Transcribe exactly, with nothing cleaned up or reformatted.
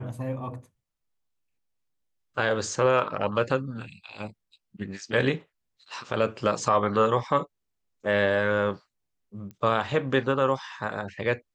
يبقى سايق اكتر. طيب بس انا عامة، آه، بالنسبة لي الحفلات لا، صعب ان انا اروحها. أه بحب ان انا اروح آه، حاجات